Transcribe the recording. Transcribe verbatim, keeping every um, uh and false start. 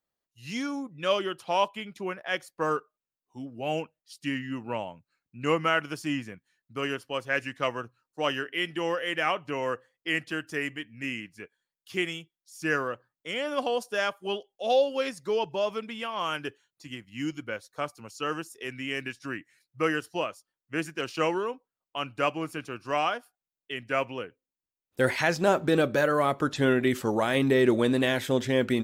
you know you're talking to an expert who won't steer you wrong, no matter the season. Billiards Plus has you covered for all your indoor and outdoor entertainment needs. Kenny, Sarah, and the whole staff will always go above and beyond to give you the best customer service in the industry. Billiards Plus. Visit their showroom on Dublin Center Drive in Dublin. There has not been a better opportunity for Ryan Day to win the national championship